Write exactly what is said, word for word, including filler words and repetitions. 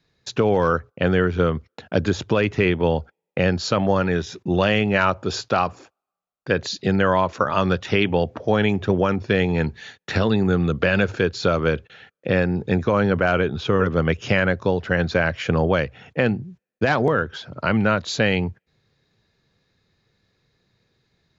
store and there's a, a display table and someone is laying out the stuff that's in their offer on the table, pointing to one thing and telling them the benefits of it and, and going about it in sort of a mechanical, transactional way. And that works. I'm not saying